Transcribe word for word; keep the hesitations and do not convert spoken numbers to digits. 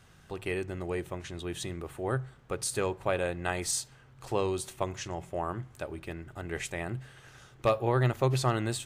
complicated than the wave functions we've seen before, but still quite a nice closed functional form that we can understand. But what we're going to focus on in this